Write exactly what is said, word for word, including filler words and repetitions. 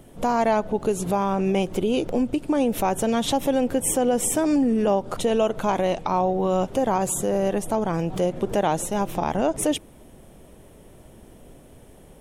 Tarea cu câțiva metri, un pic mai în față, în așa fel încât să lăsăm loc celor care au terase, restaurante cu terase afară, să-și